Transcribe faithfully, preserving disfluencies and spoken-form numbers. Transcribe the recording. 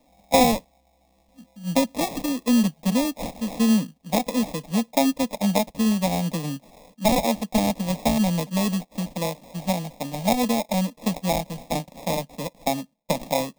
Uh, they can't be in the great room. That is it. You sense it and that's really what I'm doing. Maar als we praten, we samen met medisch psycholoog Suzanne van der Heijden en psychiater Stef van Portfolio.